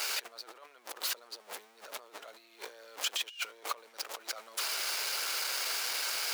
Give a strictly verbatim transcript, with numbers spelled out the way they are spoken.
Firma z ogromnym portfelem zamówień. Niedawno wygrali e, przecież kolej metropolitalną.